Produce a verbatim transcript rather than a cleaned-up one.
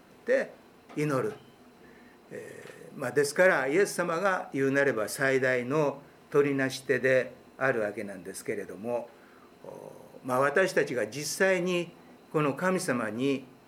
って祈る、えーまあ、ですからイエス様が言うなれば最大の取りなし手であるわけなんですけれども、まあ、私たちが実際にこの神様に